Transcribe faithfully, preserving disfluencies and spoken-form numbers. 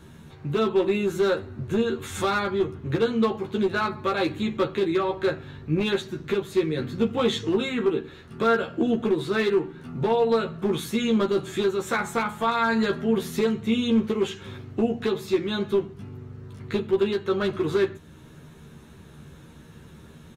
da baliza de Fábio, grande oportunidade para a equipa carioca neste cabeceamento. Depois livre para o Cruzeiro, bola por cima da defesa, Sassá falha por centímetros o cabeceamento que poderia também Cruzeiro